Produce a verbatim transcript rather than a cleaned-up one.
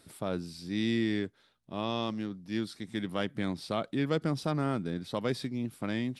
fazer. Ah, meu Deus, o que que ele vai pensar? E ele vai pensar nada, ele só vai seguir em frente.